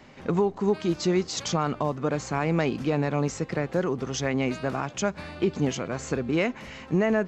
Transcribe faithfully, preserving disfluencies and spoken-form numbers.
Vuk Vukićević, član odbora sajma i generalni sekretar Udruženja izdavača i knjižara Srbije, Nenad